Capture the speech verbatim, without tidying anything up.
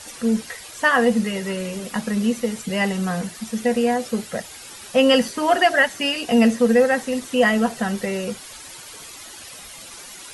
tú sabes de, de aprendices de alemán. Eso sería súper. En el sur de Brasil, en el sur de Brasil sí hay bastante